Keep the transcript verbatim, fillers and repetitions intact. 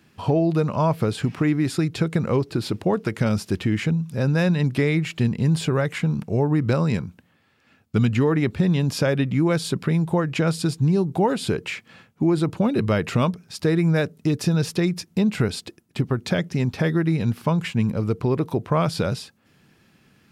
hold an office who previously took an oath to support the Constitution and then engaged in insurrection or rebellion. The majority opinion cited U S Supreme Court Justice Neil Gorsuch, who was appointed by Trump, stating that it's in a state's interest to protect the integrity and functioning of the political process.